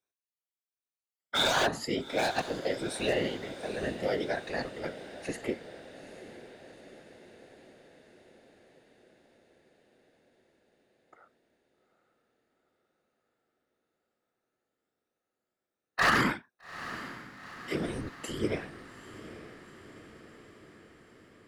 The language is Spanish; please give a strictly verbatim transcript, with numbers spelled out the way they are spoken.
Ah, sí, claro, eso sí, ahí inevitablemente va a llegar, claro, claro. Si es que, qué mentira.